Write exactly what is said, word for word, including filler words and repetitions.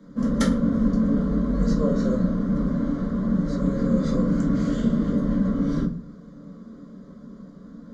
そうそうそうそうそう